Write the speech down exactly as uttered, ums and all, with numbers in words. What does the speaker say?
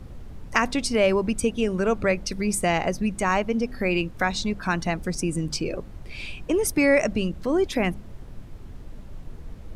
After today, we'll be taking a little break to reset as we dive into creating fresh new content for season two. In the spirit of being fully transparent,